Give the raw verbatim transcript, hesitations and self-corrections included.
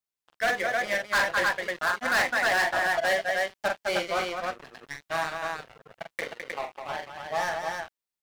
ก็เดี๋ยวก็เนี่ยอาจจะเป็นเป็นที่ใหม่ใหม่ได้ได้ได้ชัดเจนว่าว่าว่าว่า